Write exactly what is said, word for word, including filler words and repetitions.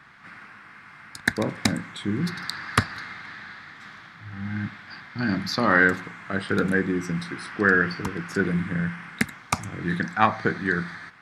twelve point two. Alright. I am sorry, if I should have made these into squares so they would sit in here. Uh, you can output your